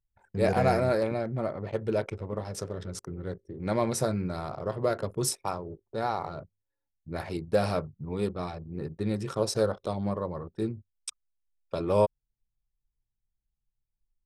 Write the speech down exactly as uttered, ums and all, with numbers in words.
يعني اسكندريه انا انا يعني. يعني انا أنا بحب الاكل فبروح اسافر عشان اسكندريه كتير، انما مثلا اروح بقى كفسحه وبتاع ناحيه دهب نويبع الدنيا دي خلاص هي رحتها مره مرتين، فاللي هو